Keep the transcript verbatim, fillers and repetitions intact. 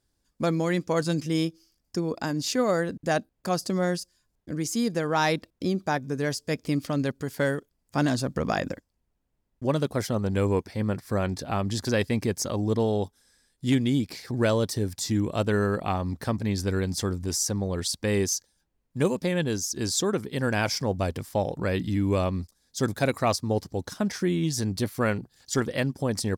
but more importantly, to ensure that customers receive the right impact that they're expecting from their preferred financial provider. One other question on the Novo payment front, um, just because I think it's a little unique relative to other um, companies that are in sort of this similar space. Novo Payment is is sort of international by default, right? You um, sort of cut across multiple countries and different sort of endpoints in your